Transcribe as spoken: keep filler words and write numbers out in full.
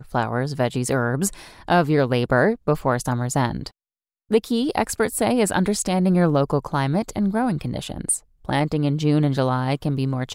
flowers, veggies, herbs, of your labor before summer's end. The key, experts say, is understanding your local climate and growing conditions. Planting in June and July can be more